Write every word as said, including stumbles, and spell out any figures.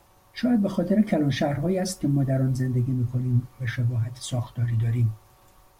شاید به خاطر کلانشهرهایی است که ما در آن زندگی میکنیم و شباهت ساختاری داریم.